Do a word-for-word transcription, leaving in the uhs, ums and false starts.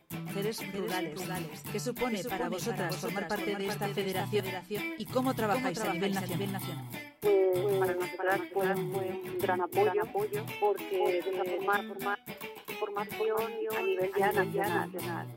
Mujeres rurales. ¿Qué supone para vosotras formar parte de esta federación y cómo trabajáis a nivel nacional? Pues para nosotras fue un gran apoyo, porque de esa forma, formación a nivel ya nacional.